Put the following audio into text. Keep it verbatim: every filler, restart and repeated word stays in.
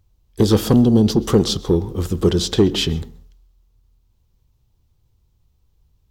is a fundamental principle of the Buddha's teaching.